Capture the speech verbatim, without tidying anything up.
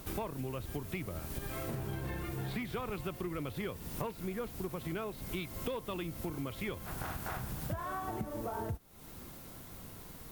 Fórmula esportiva. sis hores de programació, els millors professionals i tota la informació.